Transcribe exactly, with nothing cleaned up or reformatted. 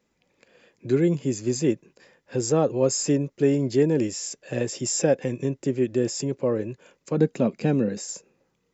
During his visit Hazard was seen playing journalist as he sat and interviewed the Singaporean for the club cameras